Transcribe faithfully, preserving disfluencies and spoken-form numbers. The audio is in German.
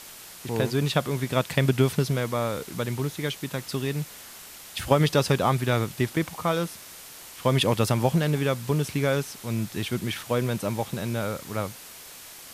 Ich mhm. persönlich habe irgendwie gerade kein Bedürfnis mehr, über, über den Bundesligaspieltag zu reden. Ich freue mich, dass heute Abend wieder D F B-Pokal ist. Ich freue mich auch, dass am Wochenende wieder Bundesliga ist. Und ich würde mich freuen, wenn es am Wochenende oder